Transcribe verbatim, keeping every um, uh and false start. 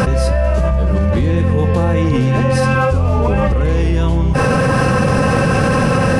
En un viejo país con rey a un